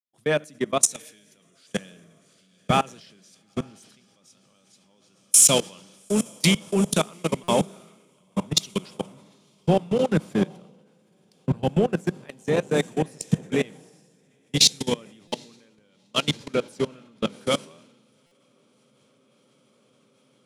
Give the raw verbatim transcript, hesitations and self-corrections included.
hochwertige Wasserfilter bestellen, die basisches, gesundes Trinkwasser in euer Zuhause zaubern und die unter anderem auch, noch nicht drüber gesprochen, Hormone filtern. Und Hormone sind ein sehr, sehr großes Problem. Nicht nur die hormonelle Manipulation in unserem Körper,